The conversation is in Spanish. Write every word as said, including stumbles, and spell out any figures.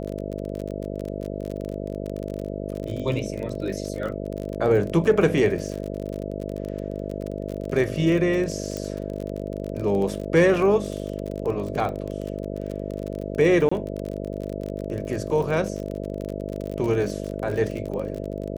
Y... Buenísimo, es tu decisión. A ver, ¿tú qué prefieres? ¿Prefieres los perros o los gatos? Pero el que escojas, tú eres alérgico a él.